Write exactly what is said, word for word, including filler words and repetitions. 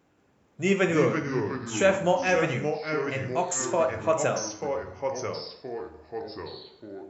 Nivenwood, Nivenwood Strathmore Avenue, and Oxford Hotel.